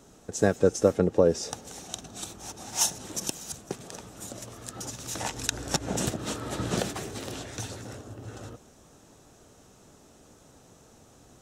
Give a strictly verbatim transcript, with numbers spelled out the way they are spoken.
and snap that stuff into place.